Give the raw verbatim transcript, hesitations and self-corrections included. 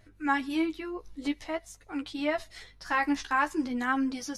Mahilju, Lipezk und Kiew tragen Straßen den Namen dieses